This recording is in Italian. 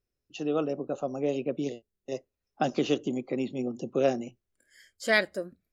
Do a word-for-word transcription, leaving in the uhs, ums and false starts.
succedeva all'epoca fa magari capire anche certi meccanismi contemporanei. Certo,